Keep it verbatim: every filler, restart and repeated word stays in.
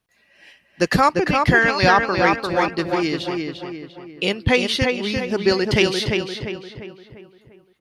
The company, the company currently, currently operates, operates one division, division inpatient, inpatient rehabilitation. rehabilitation.